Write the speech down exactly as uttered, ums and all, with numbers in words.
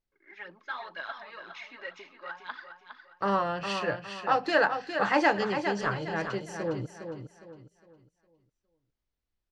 人造的很有趣的景观啊。嗯，是哦，对了，我还想跟你分享一下这次我们